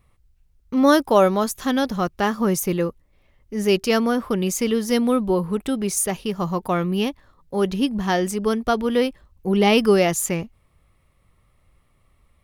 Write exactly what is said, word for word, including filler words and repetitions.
মই কৰ্মস্থানত হতাশ হৈছিলো যেতিয়া মই শুনিছিলো যে মোৰ বহুতো বিশ্বাসী সহকৰ্মীয়ে অধিক ভাল জীৱন পাবলৈ ওলাই গৈ আছে।